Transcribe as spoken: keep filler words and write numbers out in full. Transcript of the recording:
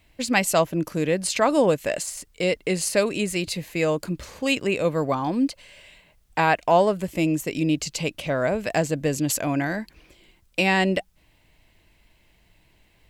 myself included, struggle with this. It is so easy to feel completely overwhelmed at all of the things that you need to take care of as a business owner. And